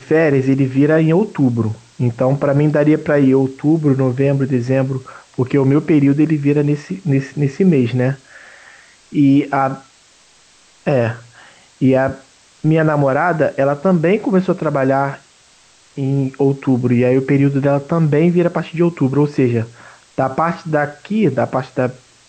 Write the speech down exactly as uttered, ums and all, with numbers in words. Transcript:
férias ele vira em outubro. Então, para mim, daria para ir outubro, novembro, dezembro, porque o meu período ele vira nesse, nesse, nesse mês, né? E a, é, e a minha namorada, ela também começou a trabalhar em outubro, e aí o período dela também vira a partir de outubro, ou seja, da parte daqui, da parte da